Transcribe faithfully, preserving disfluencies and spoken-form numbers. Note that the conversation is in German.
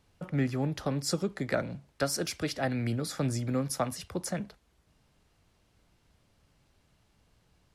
Millionen Tonnen zurückgegangen. Das entspricht einem Minus von siebenundzwanzig Prozent.